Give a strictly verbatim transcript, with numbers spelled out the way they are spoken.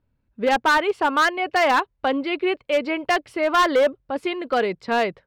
व्यापारी सामान्यतया पञ्जीकृत एजेण्टक सेवा लेब पसिन्न करैत छथि।